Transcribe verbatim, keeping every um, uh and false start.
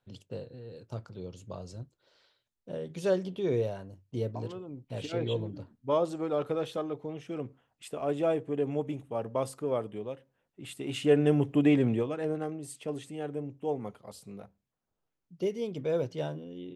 Birlikte e, takılıyoruz bazen. E, güzel gidiyor yani diyebilirim. Anladım. Her şey Yani şimdi yolunda. bazı böyle arkadaşlarla konuşuyorum. İşte acayip böyle mobbing var, baskı var diyorlar. İşte iş yerinde mutlu değilim diyorlar. En önemlisi çalıştığın yerde mutlu olmak aslında. Dediğin gibi evet yani